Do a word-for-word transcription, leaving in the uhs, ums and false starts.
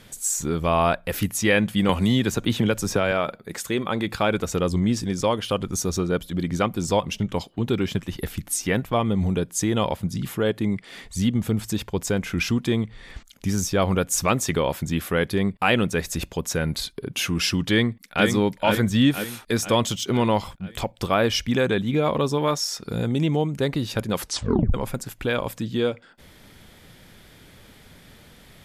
Es war effizient wie noch nie. Das habe ich ihm letztes Jahr ja extrem angekreidet, dass er da so mies in die Saison gestartet ist, dass er selbst über die gesamte Saison im Schnitt doch unterdurchschnittlich effizient war mit einem hundertzehner Offensivrating, siebenundfünfzig Prozent True Shooting. Dieses Jahr hundertzwanziger Offensivrating, einundsechzig Prozent True Shooting. Also denk, offensiv denk, ist Doncic immer noch Top drei Spieler der Liga oder sowas. Äh, Minimum, denke ich. Ich hatte ihn auf zwei im Offensive Player of the Year.